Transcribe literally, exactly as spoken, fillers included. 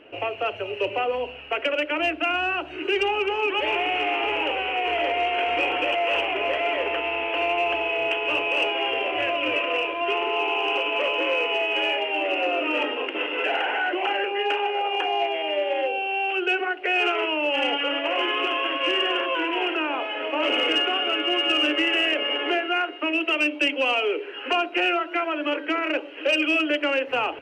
Falta, segundo palo, sacar de cabeza y gol, gol, gol. ¡Gol de Vaquero! Aunque todo el mundo me mire, me da absolutamente igual. Vaquero acaba de marcar el gol de cabeza.